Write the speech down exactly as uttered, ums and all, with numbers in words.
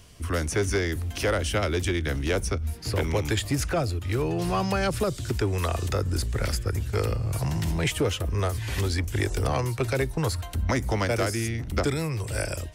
influențeze chiar așa alegerile în viață? Sau în... poate știți cazuri. Eu am mai aflat câte una alta despre asta, adică am, mai știu așa, na, nu zic prieteni, am pe care îi cunosc. Mai comentarii, da. Strân,